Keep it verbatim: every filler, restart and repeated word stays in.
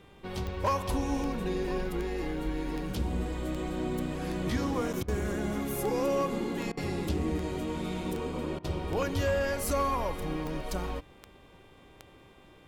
You were there for me. Onye zọpụta